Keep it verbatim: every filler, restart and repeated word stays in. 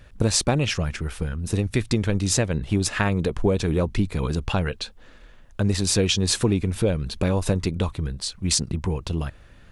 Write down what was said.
but a Spanish writer affirms that in fifteen twenty-seven he was hanged at Puerto del Pico as a pirate, and this assertion is fully confirmed by authentic documents recently brought to light.